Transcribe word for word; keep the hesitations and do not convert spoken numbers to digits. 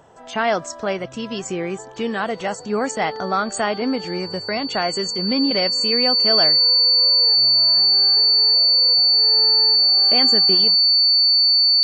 Child's Play. The T V series, Do Not Adjust Your Set, alongside imagery of the franchise's diminutive serial killer. Fans of the